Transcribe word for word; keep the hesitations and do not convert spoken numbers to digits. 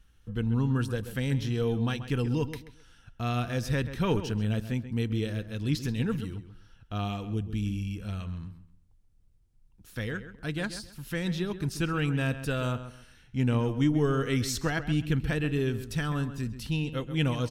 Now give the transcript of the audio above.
There have been rumors that Fangio might get a look uh, as head coach. I mean, I think maybe at, at least an interview uh, would be um, fair, I guess, for Fangio, considering that, uh, you know, we were a scrappy, competitive, talented team, uh, you know, a